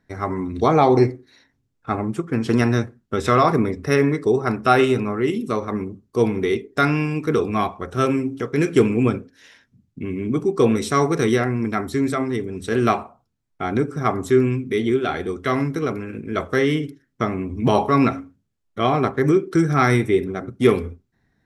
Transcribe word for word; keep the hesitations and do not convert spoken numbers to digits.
hầm quá lâu đi, hầm công suất sẽ nhanh hơn. Rồi sau đó thì mình thêm cái củ hành tây ngò rí vào hầm cùng để tăng cái độ ngọt và thơm cho cái nước dùng của mình. Ừ, bước cuối cùng thì sau cái thời gian mình hầm xương xong thì mình sẽ lọc à, nước hầm xương để giữ lại độ trong, tức là mình lọc cái phần bọt đó không nè. Đó là cái bước thứ hai về làm nước dùng.